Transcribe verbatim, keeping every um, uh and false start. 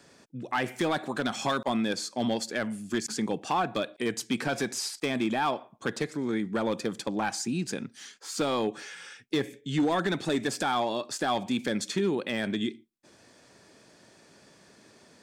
I feel like we're going to harp on this almost every single pod, but it's because it's standing out, particularly relative to last season. So if you are going to play this style style of defense too, and you,